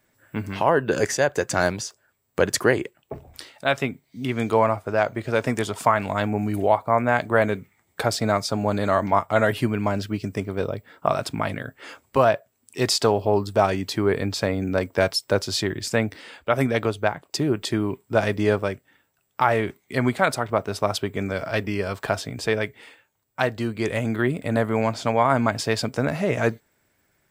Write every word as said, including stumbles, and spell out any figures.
Mm-hmm. Hard to accept at times, but it's great. And I think even going off of that, because I think there's a fine line when we walk on that. Granted, cussing out someone in our in our human minds, we can think of it like, oh, that's minor, but it still holds value to it and saying like that's that's a serious thing. But I think that goes back too to the idea of like I and we kind of talked about this last week in the idea of cussing. Say like I do get angry, and every once in a while I might say something that hey I